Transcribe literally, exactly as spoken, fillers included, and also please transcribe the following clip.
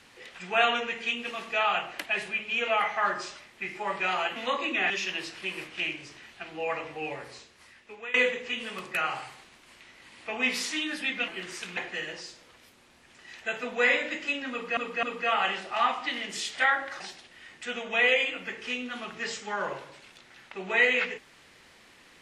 Dwell in the kingdom of God as we kneel our hearts before God, looking at Him as King of Kings and Lord of Lords. The way of the kingdom of God. But we've seen as we've been in submit this, that the way of the kingdom of God, of God is often in stark contrast to the way of the kingdom of this world. The way of the